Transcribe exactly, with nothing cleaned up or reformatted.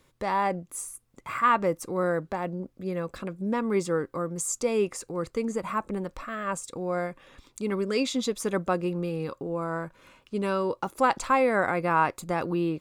bad habits or bad, you know, kind of memories or, or mistakes or things that happened in the past, or, you know, relationships that are bugging me, or, you know, a flat tire I got that week,